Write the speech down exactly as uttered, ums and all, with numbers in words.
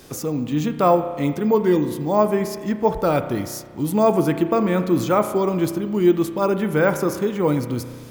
Ação digital entre modelos móveis e portáteis. Os novos equipamentos já foram distribuídos para diversas regiões do estado.